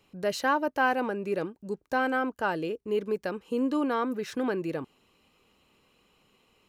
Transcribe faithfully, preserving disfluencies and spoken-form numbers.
दशावतारमन्दिरं गुप्तानां काले निर्मितं हिन्दूनां विष्णुमन्दिरम्।